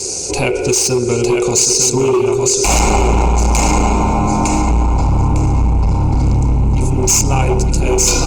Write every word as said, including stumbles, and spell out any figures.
Tap the symbol because it's really give me a slide test.